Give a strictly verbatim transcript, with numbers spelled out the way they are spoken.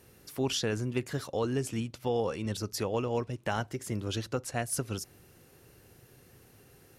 zu vorstellen, sind wirklich alles Leute, die in der sozialen Arbeit tätig sind. Was ist da zu Hessen für